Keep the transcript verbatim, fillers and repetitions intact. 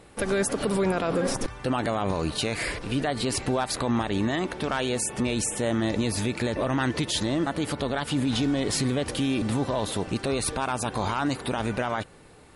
Tego jest to podwójna radość. Domagała Wojciech. Widać jest Puławską Marinę, która jest miejscem niezwykle romantycznym. Na tej fotografii widzimy sylwetki dwóch osób i to jest para zakochanych, która wybrała